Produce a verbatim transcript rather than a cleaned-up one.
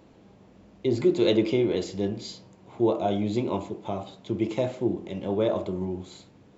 it's good to educate residents who are using on footpaths to be careful and aware of the rules